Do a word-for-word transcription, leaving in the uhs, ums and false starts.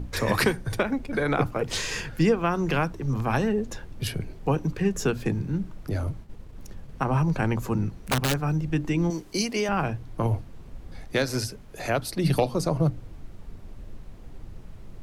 Talk. Danke der Nachfrage. Wir waren gerade im Wald, schön. Wollten Pilze finden, ja, aber haben keine gefunden. Dabei waren die Bedingungen ideal. Oh. Ja, es ist herbstlich, roch es auch noch